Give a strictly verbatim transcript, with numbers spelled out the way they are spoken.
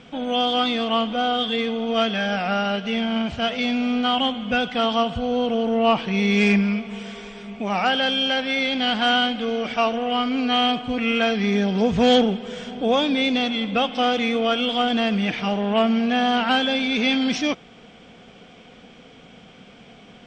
غير باغ ولا عاد فإن ربك غفور رحيم وعلى الذين هادوا حرمنا كل ذي ظفر ومن البقر والغنم حرمنا عليهم شحومهما